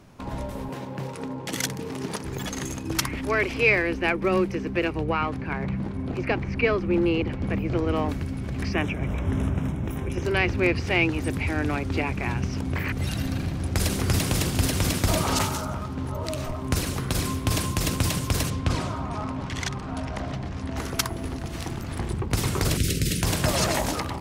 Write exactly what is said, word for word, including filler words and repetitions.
Word here is that Rhodes is a bit of a wild card. He's got the skills we need, but he's a little eccentric. Which is a nice way of saying he's a paranoid jackass.